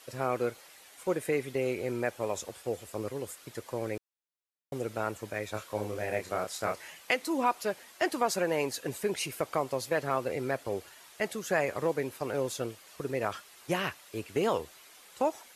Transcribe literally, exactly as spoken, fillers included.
wethouder voor de V V D in Meppel als opvolger van de Rolf Pieter Koning andere baan voorbij zag komen bij Rijkswaterstaat. En toen hapte en toen was er ineens een functie vakant als wethouder in Meppel. En toen zei Robin van Ulsen, goedemiddag, ja, ik wil. Toch?